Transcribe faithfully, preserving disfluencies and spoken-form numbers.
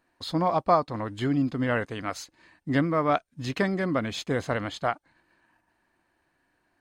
そのアパートの住人とみられています。現場は事件現場に指定されました。